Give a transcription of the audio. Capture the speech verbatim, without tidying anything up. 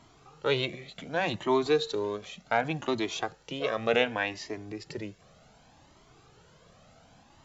oh he now he closest to Arvin close to Shakti Amaran Mycen these three